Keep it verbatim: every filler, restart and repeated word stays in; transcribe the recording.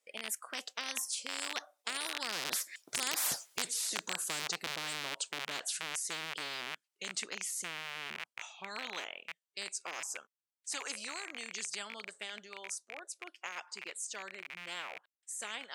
in as quick as two hours. Plus, it's super fun to combine multiple bets from the same game into a same parlay. It's awesome. So if you're new, just download the FanDuel Sportsbook app to get started now. Sign